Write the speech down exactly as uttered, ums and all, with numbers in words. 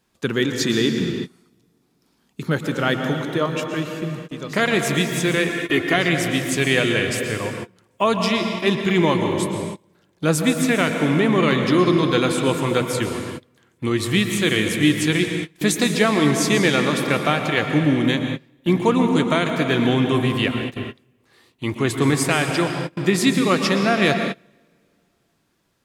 der Welt sie leben. Ich möchte drei Punkte ansprechen. Care svizzere e cari svizzeri all'estero, oggi è il primo agosto. La Svizzera commemora il giorno della sua fondazione. Noi svizzere e svizzeri festeggiamo insieme la nostra patria comune in qualunque parte del mondo viviate. In questo messaggio desidero accennare a